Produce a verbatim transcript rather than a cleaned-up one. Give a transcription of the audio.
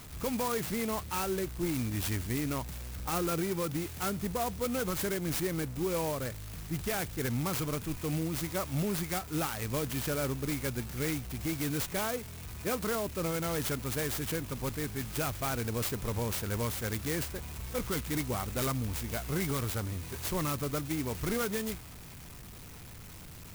con voi fino alle quindici, fino all'arrivo di Antipop. Noi passeremo insieme due ore di chiacchiere, ma soprattutto musica, musica live. Oggi c'è la rubrica The Great Gig in the Sky e al tre otto nove nove uno zero sei sei zero zero potete già fare le vostre proposte, le vostre richieste per quel che riguarda la musica rigorosamente suonata dal vivo. Prima di ogni